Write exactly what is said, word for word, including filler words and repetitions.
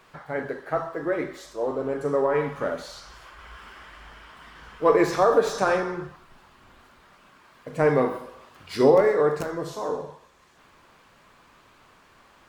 Time to cut the grapes, throw them into the wine press. Well, is harvest time a time of joy or a time of sorrow?